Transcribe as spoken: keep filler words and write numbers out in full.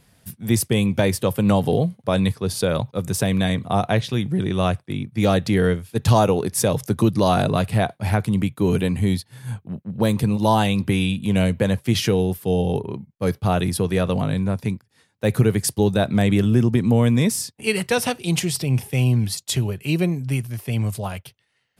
this being based off a novel by Nicholas Searle of the same name, I actually really like the the idea of the title itself, The Good Liar. Like how how can you be good, and who's when can lying be, you know, beneficial for both parties or the other one? And I think they could have explored that maybe a little bit more in this. It, it does have interesting themes to it. Even the the theme of like